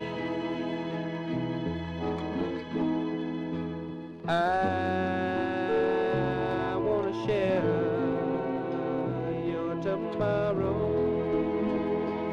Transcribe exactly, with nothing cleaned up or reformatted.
I wanna share your tomorrow.